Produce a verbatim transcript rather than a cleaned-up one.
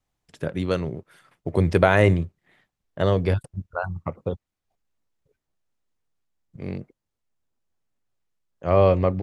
تقريبا و... وكنت بعاني انا والجهاز كنت بعاني حرفيا. مم. اه الماك